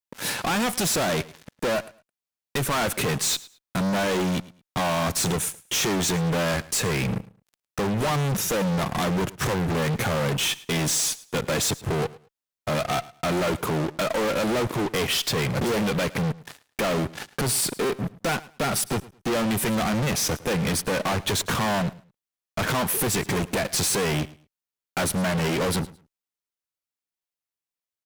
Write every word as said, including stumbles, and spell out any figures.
I have to say that if I have kids and they are sort of choosing their team, the one thing that I would probably encourage is that they support a, a, a local or a local-ish team, a team that they can go, because that that's the, the only thing that I miss, I think, is that I just can't I can't physically get to see as many or as a